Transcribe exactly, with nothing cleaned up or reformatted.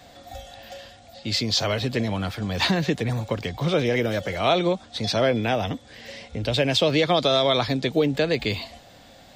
Y sin saber si teníamos una enfermedad, si teníamos cualquier cosa, si alguien nos había pegado algo, sin saber nada, ¿no? Entonces en esos días cuando te daba la gente cuenta de que